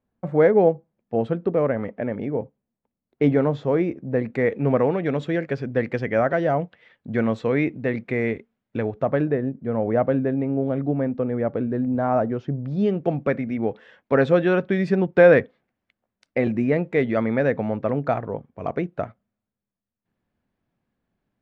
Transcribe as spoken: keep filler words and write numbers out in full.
fuego, puedo ser tu peor eme- enemigo. Y yo no soy del que, número uno, yo no soy el que se- del que se queda callado, yo no soy del que le gusta perder, yo no voy a perder ningún argumento, ni voy a perder nada, yo soy bien competitivo. Por eso yo le estoy diciendo a ustedes, el día en que yo a mí me dé con montar un carro para la pista,